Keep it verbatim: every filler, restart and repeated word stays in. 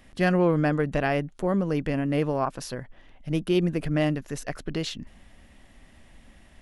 General remembered that I had formerly been a naval officer, and he gave me the command of this expedition.